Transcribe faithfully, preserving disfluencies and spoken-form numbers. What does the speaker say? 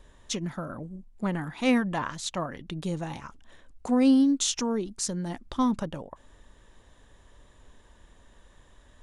her when her hair dye started to give out. Green streaks in that pompadour.